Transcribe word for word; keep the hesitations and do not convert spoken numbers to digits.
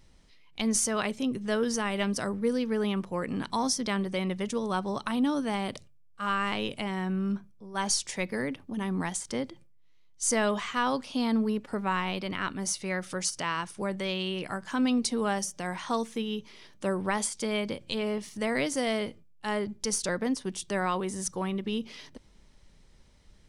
And so I think those items are really, really important. Also down to the individual level, I know that I am less triggered when I'm rested. So how can we provide an atmosphere for staff where they are coming to us, they're healthy, they're rested? If there is a, a disturbance, which there always is going to be,